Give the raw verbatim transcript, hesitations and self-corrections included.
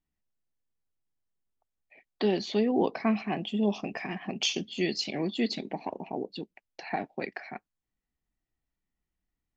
对，所以我看韩剧就很看很吃剧情，如果剧情不好的话，我就不太会看。